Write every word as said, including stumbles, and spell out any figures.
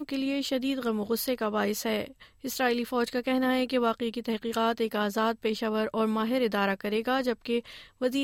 के लिए शदीद गम और गुस्से का बाइस है। इसराइली फ़ौज का कहना है कि वाक़ई की तहक़ीक़ात एक आज़ाद, पेशावर और माहिर इदारा करेगा, जबकि वज़ीर